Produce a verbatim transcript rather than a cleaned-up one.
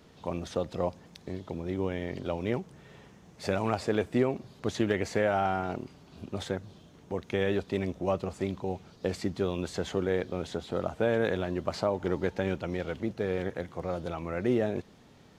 con nosotros, eh, como digo, en la Unión. Será una selección, posible que sea, no sé, porque ellos tienen cuatro o cinco el sitio donde se suele donde se suele hacer. El año pasado, creo que este año también repite el, el Corral de la Morería.